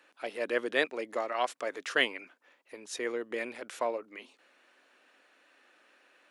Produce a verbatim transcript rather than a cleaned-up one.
I had evidently got off by the train, and Sailor Ben had followed me.